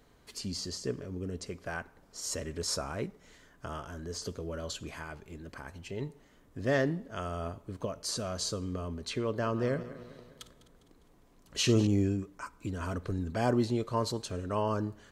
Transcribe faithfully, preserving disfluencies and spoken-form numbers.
T system, and we're going to take that, set it aside, uh, and let's look at what else we have in the packaging. Then uh, we've got uh, some uh, material down there showing you, you know, how to put in the batteries in your console, turn it on,